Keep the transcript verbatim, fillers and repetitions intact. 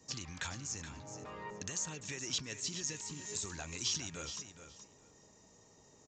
Leben keinen Sinn. Deshalb werde ich mir Ziele setzen, solange ich lebe.